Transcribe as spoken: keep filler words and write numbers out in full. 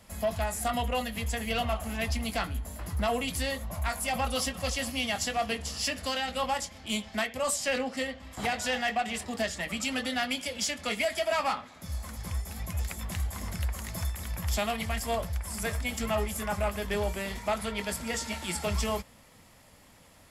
Pokaz samobrony przed wieloma przeciwnikami. Na ulicy akcja bardzo szybko się zmienia. Trzeba być szybko reagować i najprostsze ruchy jakże najbardziej skuteczne. Widzimy dynamikę i szybkość. Wielkie brawa! Szanowni Państwo, w zetknięciu na ulicy naprawdę byłoby bardzo niebezpiecznie i skończyło